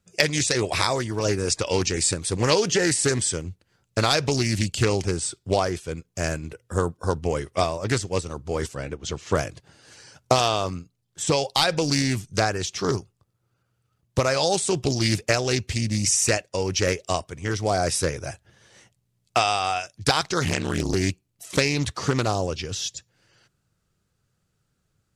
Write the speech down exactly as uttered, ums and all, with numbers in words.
And you say, well, how are you relating this to O J Simpson? When O J Simpson, and I believe he killed his wife and, and her, her boy, well, I guess it wasn't her boyfriend, it was her friend. Um, so I believe that is true. But I also believe L A P D set O J up, and here's why I say that. Uh, Doctor Henry Lee, famed criminologist,